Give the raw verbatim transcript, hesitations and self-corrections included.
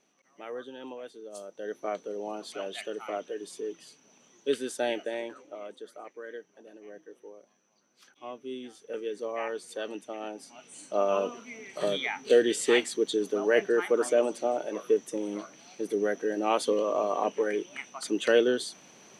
My original M O S is uh, thirty-five thirty-one slash thirty-five thirty-six. It's the same thing, uh, just operator and then a record for it. Humvees, F V S Rs, seven tons, uh, uh, thirty-six, which is the record for the seven ton, and the fifteen is the record. And I also uh, operate some trailers.